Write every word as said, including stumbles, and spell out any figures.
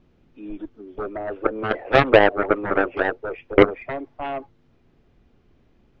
و مرز مهران در واقع مراجعت داشته باشند هم